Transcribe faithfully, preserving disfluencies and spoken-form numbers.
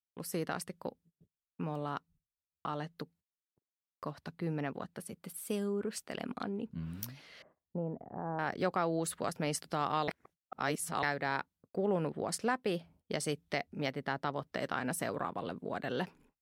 ollut siitä asti, kun me ollaan alettu kohta kymmenen vuotta sitten seurustelemaan, niin, mm-hmm. niin ää, joka uusi vuosi me istutaan alla, käydään kulunut vuosi läpi ja sitten mietitään tavoitteita aina seuraavalle vuodelle.